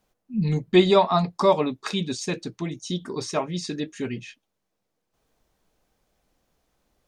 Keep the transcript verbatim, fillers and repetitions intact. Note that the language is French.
Nous payons encore le prix de cette politique au service des plus riches.